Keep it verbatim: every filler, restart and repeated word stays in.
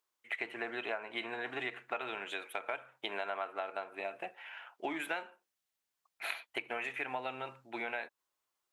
tüketilebilir yani yenilenebilir yakıtlara döneceğiz bu sefer. Yenilenemezlerden ziyade. O yüzden teknoloji firmalarının bu yöne